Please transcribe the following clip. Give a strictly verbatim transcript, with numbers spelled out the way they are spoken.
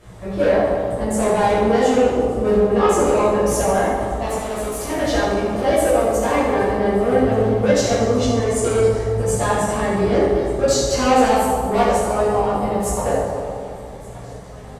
right here. And so by measuring the luminosity of the star, as well as its temperature, we can place it on this diagram and then learn which evolutionary state the star is currently in, which tells us what is going on in its core.